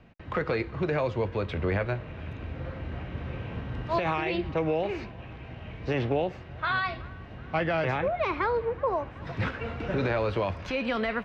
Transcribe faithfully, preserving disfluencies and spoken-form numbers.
Quickly, who the hell is Wolf Blitzer? Do we have that? Say hi to Wolf. His name's Wolf. Hi. Hi, guys. Hi. Who the hell is Wolf? Who the hell is Wolf? Kid, you'll never